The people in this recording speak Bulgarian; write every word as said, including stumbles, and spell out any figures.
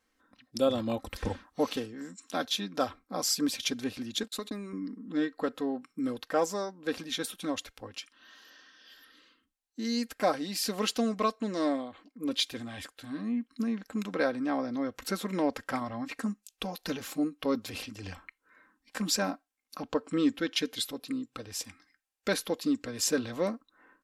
Да, да, малкото Pro. Окей, okay, значи да, аз си мислех, че две хиляди и четиристотин, което ме отказа, две хиляди и шестстотин още повече. И така, и се връщам обратно на, на четиринайсето. И, и викам, добре, али няма да е новия процесор, новата камера. Но викам, този телефон, той е две хиляди лева. Викам сега, а пък минито е четиристотин и петдесет. петстотин и петдесет лева